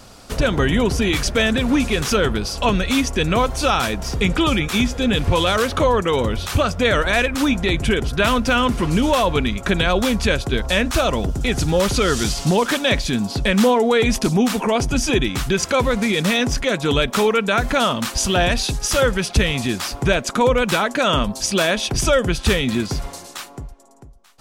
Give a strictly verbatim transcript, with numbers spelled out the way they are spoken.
September, you'll see expanded weekend service on the east and north sides, including Eastern and Polaris corridors. Plus, there are added weekday trips downtown from New Albany, Canal Winchester, and Tuttle. It's more service, more connections, and more ways to move across the city. Discover the enhanced schedule at coda.com slash service changes. That's coda.com slash service changes.